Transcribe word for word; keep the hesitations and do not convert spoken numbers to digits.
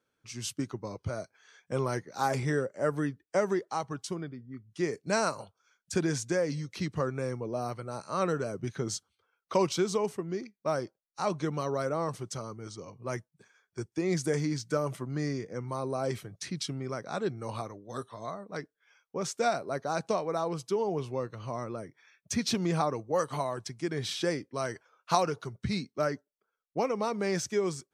You speak about, Pat, and like I hear every every opportunity you get. Now, to this day, you keep her name alive, and I honor that because Coach Izzo, for me, like I'll give my right arm for Tom Izzo. Like the things that he's done for me in my life and teaching me, like I didn't know how to work hard. Like, what's that? Like I thought what I was doing was working hard. Like teaching me how to work hard, to get in shape, like how to compete. Like one of my main skills